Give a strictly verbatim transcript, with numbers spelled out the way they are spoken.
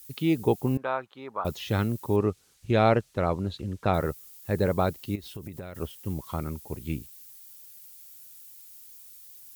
कि گوکونڈا کہِ بادشاہن کوٚر ہھیار تر٘اونس اِنکار، حیدرآباد کہِ صوبیدار رستم خانن کوٚر یی۔